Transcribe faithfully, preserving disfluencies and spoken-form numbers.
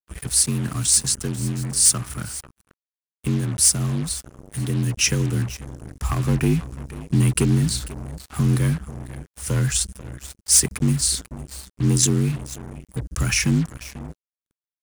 We have seen our sister women suffer, in themselves and in their children, poverty, nakedness, hunger, thirst, sickness, misery, oppression,